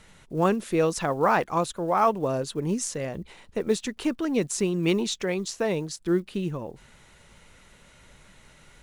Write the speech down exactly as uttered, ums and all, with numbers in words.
One feels how right Oscar Wilde was when he said that Mister Kipling had seen many strange things through keyhole.